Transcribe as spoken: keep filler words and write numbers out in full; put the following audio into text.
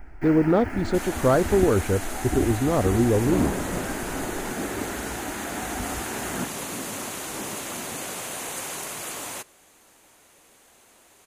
There would not be such a cry for worship if it was not a real need.